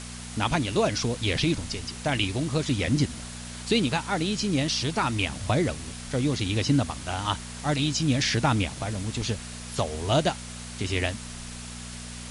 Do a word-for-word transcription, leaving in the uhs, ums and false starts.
哪怕你乱说也是一种见解。但理工科是严谨的，所以你看，二零一七年十大缅怀人物，这又是一个新的榜单啊！二零一七年十大缅怀人物就是走了的这些人。